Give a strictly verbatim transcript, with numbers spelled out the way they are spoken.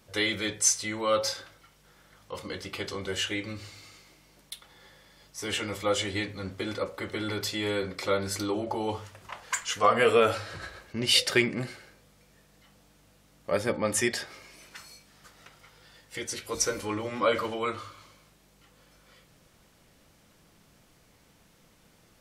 David Stewart auf dem Etikett unterschrieben. Sehr schöne Flasche, hier hinten ein Bild abgebildet, hier ein kleines Logo. Schwangere nicht trinken. Weiß nicht, ob man sieht. vierzig Prozent Volumenalkohol.